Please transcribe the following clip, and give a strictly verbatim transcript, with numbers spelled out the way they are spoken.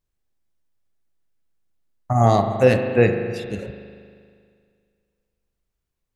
啊，对对，是的。